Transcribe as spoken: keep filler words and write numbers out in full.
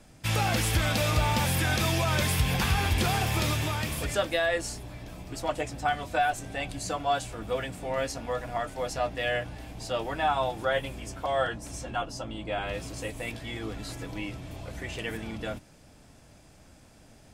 What's up, guys? We just want to take some time real fast and thank you so much for voting for us and working hard for us out there. So we're now writing these cards to send out to some of you guys to say thank you and just that we appreciate everything you've done.